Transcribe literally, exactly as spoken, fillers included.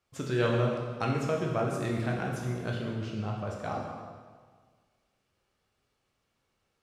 siebzehnten. Jahrhundert angezweifelt, weil es eben keinen einzigen archäologischen Nachweis gab.